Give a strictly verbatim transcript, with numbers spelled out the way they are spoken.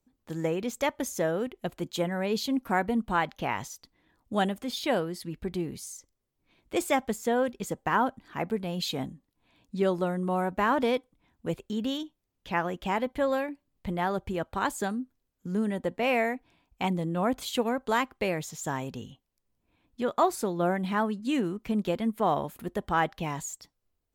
the latest episode of the Generation Carbon podcast, one of the shows we produce. This episode is about hibernation. You'll learn more about it with Edie, Callie Caterpillar, Penelope Opossum, Luna the Bear, and the North Shore Black Bear Society. You'll also learn how you can get involved with the podcast.